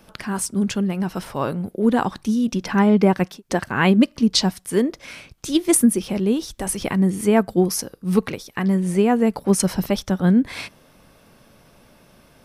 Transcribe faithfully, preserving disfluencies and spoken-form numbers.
Podcast nun schon länger verfolgen oder auch die, die Teil der Raketerei-Mitgliedschaft sind, die wissen sicherlich, dass ich eine sehr große, wirklich eine sehr, sehr große Verfechterin